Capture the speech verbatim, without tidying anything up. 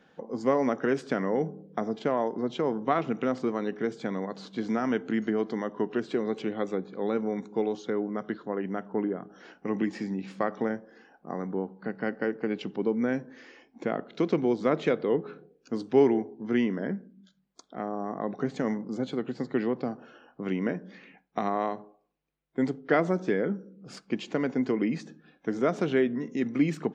zvalil na kresťanov a začalo, začalo vážne prenasledovanie kresťanov. A to sú tie známe príbehy o tom, ako kresťanov začali hádzať levom v Koloseu, napichovali ich na koli a robili si z nich fakle alebo kadečo podobné. Tak toto bol začiatok zboru v Ríme, a, alebo kresťanov, začiatok kresťanského života v Ríme. A tento kazateľ, keď čítame tento list, tak zdá sa, že je, je blízko